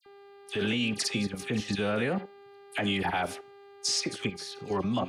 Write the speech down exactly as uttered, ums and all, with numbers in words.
the league season finishes earlier and you have six weeks or a month